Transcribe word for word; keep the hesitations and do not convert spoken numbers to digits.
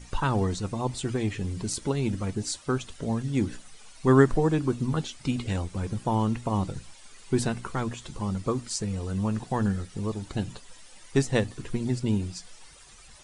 Powers of observation displayed by this first-born youth were reported with much detail by the fond father, who sat crouched upon a boat sail in one corner of the little tent, his head between his knees.